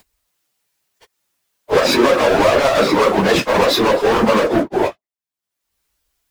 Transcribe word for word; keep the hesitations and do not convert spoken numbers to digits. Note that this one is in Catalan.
La seva teulada es reconeix per la seva forma de cúpula.